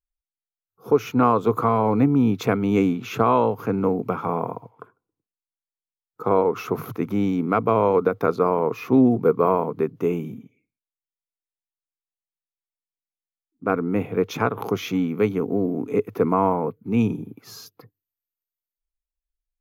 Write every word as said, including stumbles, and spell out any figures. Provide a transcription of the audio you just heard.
خوش نازکانه میچمی ای شاخ نوبهار، کآشفتگی مبادت از آشوب باد دی. بر مهر چرخ و شیوه او اعتماد نیست،